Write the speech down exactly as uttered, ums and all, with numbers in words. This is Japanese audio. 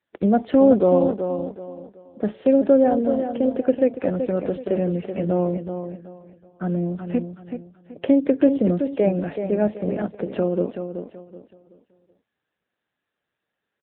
今ちょうど、私仕事であの、建築設計の仕事してるんですけど、あの、建築士の試験がしちがつにあってちょうど。